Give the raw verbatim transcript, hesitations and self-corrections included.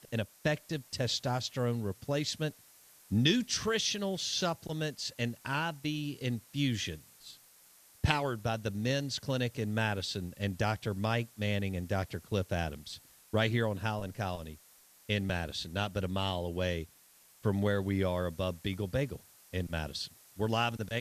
an effective testosterone replacement, nutritional supplements, and I V infusions, powered by the Men's Clinic in Madison and Doctor Mike Manning and Doctor Cliff Adams, right here on Highland Colony in Madison, not but a mile away from where we are above Beagle Bagel in Madison. We're live in the